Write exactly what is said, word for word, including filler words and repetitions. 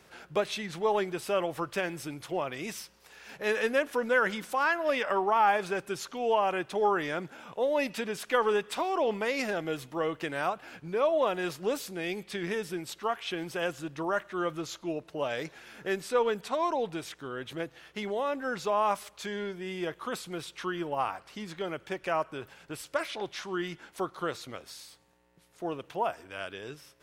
but she's willing to settle for tens and twenties. And, and then from there, he finally arrives at the school auditorium, only to discover that total mayhem has broken out. No one is listening to his instructions as the director of the school play. And so in total discouragement, he wanders off to the uh, Christmas tree lot. He's going to pick out the, the special tree for Christmas, for the play, that is.